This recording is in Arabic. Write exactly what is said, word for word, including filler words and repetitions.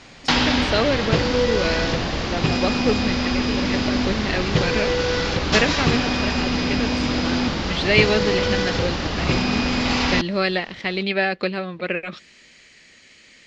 باحب أصوّر برضه لمّا باخرج من الحاجات اللي باحب آكلها أوي برّه، جرّبت أعملها بصراحة قبل كده بس ما مش زي برضه اللي إحنا بناكلها فاهمني؟ فاللي هو لأ خلّيني بقى آكلها من برّه.